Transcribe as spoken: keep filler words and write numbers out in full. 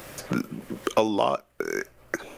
A lot.